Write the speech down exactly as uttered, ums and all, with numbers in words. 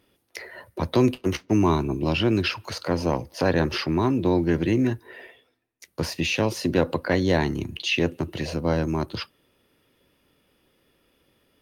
По тонким Шуману блаженный Шука сказал: «Царь Амшуман долгое время посвящал себя покаяниям, тщетно призывая матушку